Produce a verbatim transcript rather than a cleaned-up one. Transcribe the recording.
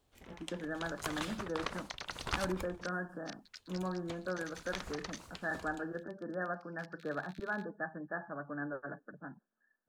así que se llama Los Chamanes, y de hecho ahorita es como que un movimiento de doctores que dicen, o sea, cuando yo te quería vacunar, porque así van de casa en casa vacunando a las personas,